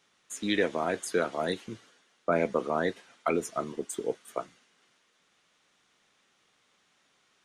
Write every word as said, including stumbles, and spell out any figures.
Ziel der Wahrheit zu erreichen, war er bereit, alles andere zu opfern.